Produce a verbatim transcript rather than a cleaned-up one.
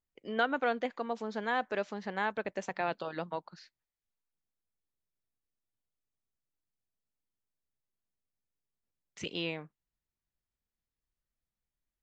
No me preguntes cómo funcionaba, pero funcionaba porque te sacaba todos los mocos. Sí,